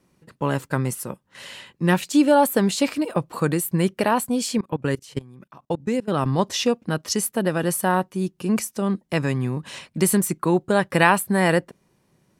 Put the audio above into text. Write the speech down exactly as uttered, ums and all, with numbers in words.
Polévka miso. Navštívila jsem všechny obchody s nejkrásnějším oblečením a objevila mod shop na tři sta devadesát Kingston Avenue, kde jsem si koupila krásné red